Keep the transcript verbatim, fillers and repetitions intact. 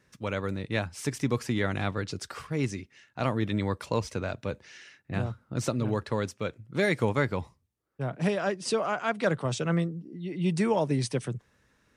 whatever. And they, yeah, sixty books a year on average. That's crazy. I don't read anywhere close to that, but yeah, yeah. it's something to yeah. work towards. But very cool, very cool. Yeah. Hey, I, so I, I've got a question. I mean, you, you do all these different